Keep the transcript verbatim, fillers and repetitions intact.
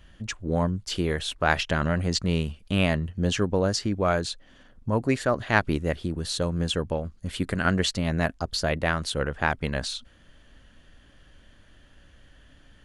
Warm tears splashed down on his knee, and, miserable as he was, Mowgli felt happy that he was so miserable, if you can understand that upside-down sort of happiness.